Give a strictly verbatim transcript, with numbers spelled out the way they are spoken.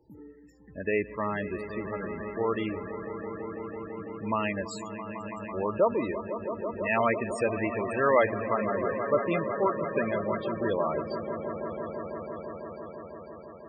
And A prime is two hundred forty minus four W. Now I can set it equal to zero, I can find my rate. But the important thing I want you to realize